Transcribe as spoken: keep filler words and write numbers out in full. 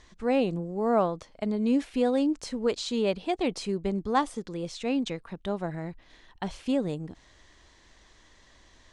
brain whirled, and a new feeling to which she had hitherto been blessedly a stranger crept over her, a feeling